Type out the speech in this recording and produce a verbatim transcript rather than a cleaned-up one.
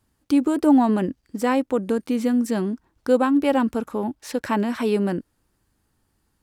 उक्तिबो दङमोन जाय पद्धतिजों जों गोबां बेरामफोरखौ सोखानो हायोमोन।